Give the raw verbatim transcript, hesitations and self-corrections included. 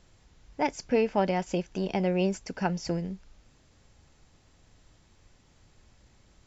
let's pray for their safety and the rains to come soon